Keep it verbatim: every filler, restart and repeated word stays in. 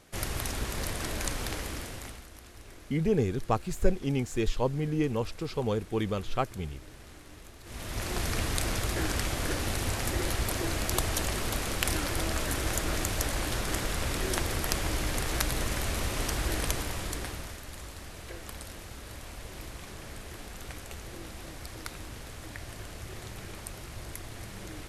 ইডেনের পাকিস্তান ইনিংসে সব মিলিয়ে নষ্ট সময়ের পরিমাণ ষাট মিনিট।